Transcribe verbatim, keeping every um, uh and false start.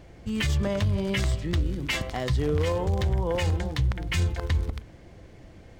Each man's dream as he rolls